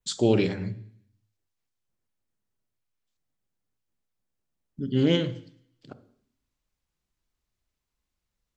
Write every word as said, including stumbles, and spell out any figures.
سكور يعني. مم.